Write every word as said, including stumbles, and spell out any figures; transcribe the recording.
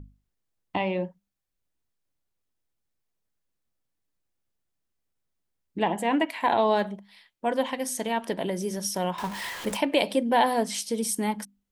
ايوه. لا انت عندك حق، هو ال- برضه الحاجة السريعة بتبقى لذيذة الصراحة. بتحبي اكيد بقى تشتري سناكس